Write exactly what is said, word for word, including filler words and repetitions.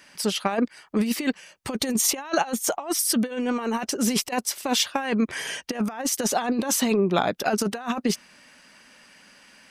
zu schreiben und wie viel Potenzial als Auszubildende man hat, sich da zu verschreiben, der weiß, dass einem das hängen bleibt. Also da habe ich